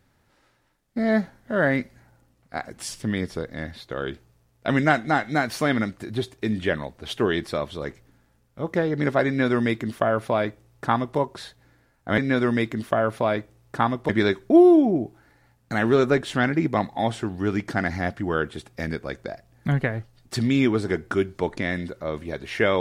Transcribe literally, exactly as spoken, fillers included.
Yeah, all right. Uh, it's, to me, it's a eh, story. I mean, not not not slamming them. Just in general, the story itself is like, okay. I mean, if I didn't know they were making Firefly comic books, I didn't know they were making Firefly comic books, I'd be like, ooh. And I really like Serenity, but I'm also really kind of happy where it just ended like that. Okay. To me, it was like a good bookend of you had the show.